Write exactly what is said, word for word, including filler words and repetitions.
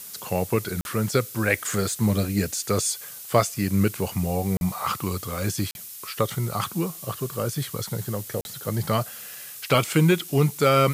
Corporate Influencer Breakfast moderiert, das fast jeden Mittwochmorgen um acht Uhr dreißig stattfindet. acht Uhr? acht Uhr dreißig? Ich weiß gar nicht genau, ich glaube, es ist gerade nicht da. Stattfindet. Und äh,